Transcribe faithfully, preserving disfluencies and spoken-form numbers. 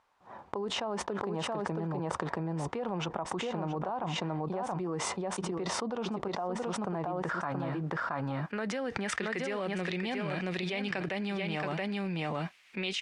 Получалось только, Получалось несколько, только минут. несколько минут. С первым же пропущенным, первым ударом, пропущенным ударом я сбилась, я и теперь судорожно теперь пыталась восстановить, пыталась дыхание. восстановить дыхание. Но делать несколько, Но дел, делать одновременно, одновременно я никогда не умела. Я никогда не умела. Меч